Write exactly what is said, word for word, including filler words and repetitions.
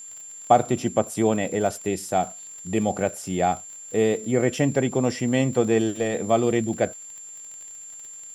partecipazione e la stessa democrazia. Eh, il recente riconoscimento del valore educativo